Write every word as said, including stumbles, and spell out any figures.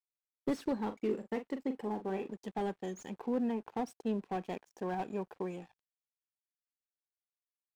This will help you effectively collaborate with developers and coordinate cross-team projects throughout your career.